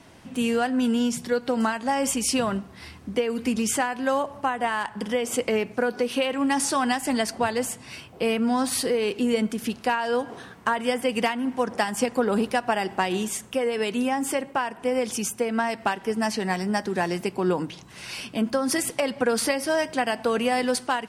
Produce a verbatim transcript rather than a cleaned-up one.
al ministro tomar la decisión de utilizarlo para res, eh, proteger unas zonas en las cuales hemos eh, identificado áreas de gran importancia ecológica para el país que deberían ser parte del sistema de parques nacionales naturales de Colombia. Entonces, el proceso de declaratoria de los parques